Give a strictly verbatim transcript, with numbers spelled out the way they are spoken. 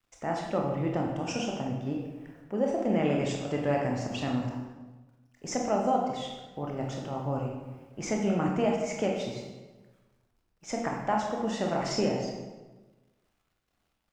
Η στάση του αγοριού ήταν τόσο σατανική που δεν θα την έλεγες ότι το έκανες τα ψέματα. «Είσαι προδότης», ούρλιαξε το αγόρι. «Είσαι εγκληματίας της σκέψης. Είσαι κατάσκοπος της ευρασίας».